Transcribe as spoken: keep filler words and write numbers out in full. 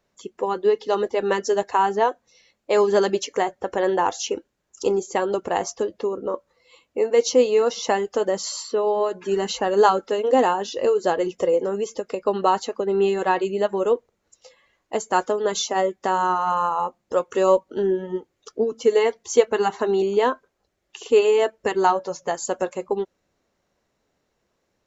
tipo a due chilometri e mezzo da casa e usa la bicicletta per andarci, iniziando presto il turno. Invece io ho scelto adesso di lasciare l'auto in garage e usare il treno, visto che combacia con i miei orari di lavoro. È stata una scelta proprio mh, utile sia per la famiglia che per l'auto stessa, perché comunque